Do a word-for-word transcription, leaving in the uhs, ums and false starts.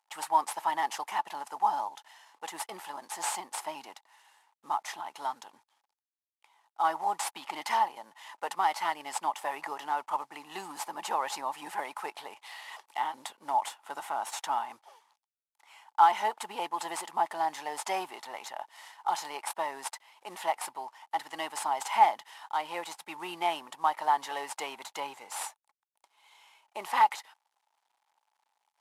It was once the financial capital of the world, but whose influence has since faded, much like London. I would speak in Italian, but my Italian is not very good, and I would probably lose the majority of you very quickly, and not for the first time. I hope to be able to visit Michelangelo's David later. Utterly exposed, inflexible, and with an oversized head, I hear it is to be renamed Michelangelo's David Davis. In fact,